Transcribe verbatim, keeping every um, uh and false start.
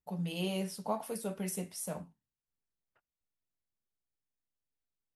começo? Qual que foi sua percepção?